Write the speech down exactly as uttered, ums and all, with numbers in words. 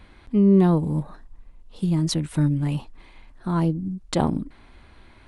"No," he answered firmly. "I don't."